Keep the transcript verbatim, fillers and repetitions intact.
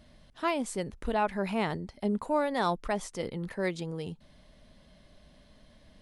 Hyacinth put out her hand, and Coronel pressed it encouragingly.